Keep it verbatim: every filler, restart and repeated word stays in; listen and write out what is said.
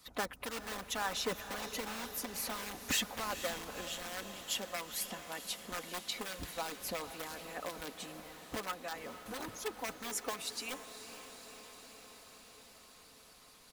w tak trudnym czasie. Męczennicy są przykładem, że nie trzeba ustawać w modlitwie, w walce o wiarę, o rodzinę. Pomagają. Był przykład niskości.